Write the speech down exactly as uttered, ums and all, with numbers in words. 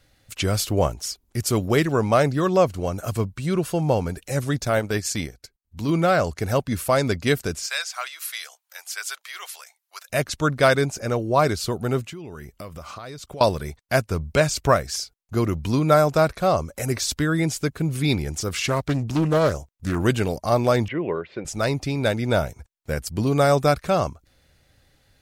Just once. It's a way to remind your loved one of a beautiful moment every time they see it. Blue Nile can help you find the gift that says how you feel and says it beautifully. With expert guidance and a wide assortment of jewelry of the highest quality at the best price. Go to Blue Nile dot com and experience the convenience of shopping Blue Nile, the original online jeweler since nineteen ninety-nine. That's Blue Nile dot com.